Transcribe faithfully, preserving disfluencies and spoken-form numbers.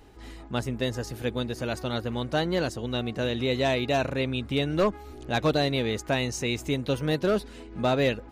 más intensas y frecuentes en las zonas de montaña. La segunda mitad del día ya irá remitiendo. La cota de nieve está en seiscientos metros. Va a haber